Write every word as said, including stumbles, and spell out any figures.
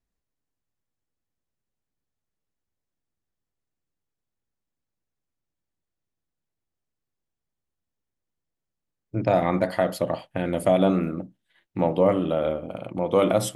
انت عندك حاجة بصراحة، يعني فعلا موضوع ال- موضوع الأسهم